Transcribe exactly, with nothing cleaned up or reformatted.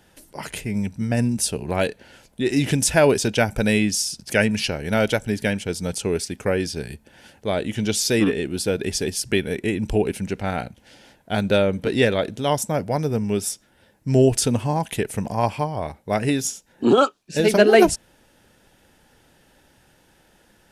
fucking mental. Like, you can tell it's a Japanese game show. You know, Japanese game shows are notoriously crazy. Like, you can just see mm. that it was a, it's it's been imported from Japan. And um, but yeah, like last night, one of them was Morten Harket from a-ha. Like, he's is he the lead?